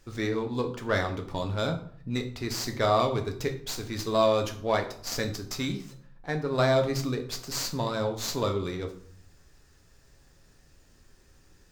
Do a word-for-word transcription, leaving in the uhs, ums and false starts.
Veal looked round upon her, nipped his cigar with the tips of his large white centre teeth, and allowed his lips to smile slowly.